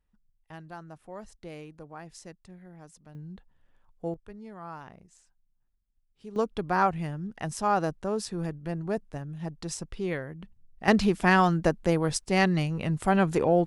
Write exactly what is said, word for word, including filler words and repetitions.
And on the fourth day the wife said to her husband, "Open your eyes." He looked about him and saw that those who had been with them had disappeared, and he found that they were standing in front of the old